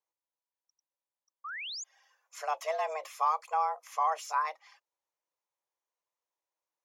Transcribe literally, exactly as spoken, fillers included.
Flottille mit Faulknor, Forsyth